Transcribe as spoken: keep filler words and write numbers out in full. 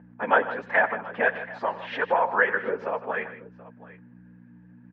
I might just happen to catch some ship operator who's up late.